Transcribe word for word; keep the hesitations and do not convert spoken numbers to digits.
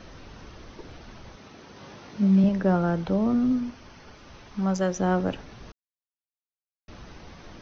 мегалодон мозазавр.